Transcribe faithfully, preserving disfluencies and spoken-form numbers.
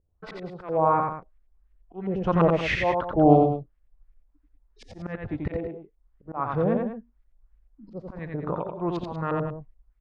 została umieszczona w środku symetrii tej blachy. Zostanie tylko obrócona